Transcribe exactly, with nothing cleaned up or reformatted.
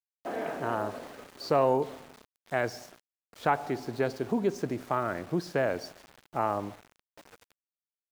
Uh, so, as Shakti suggested, who gets to define? Who says? Um,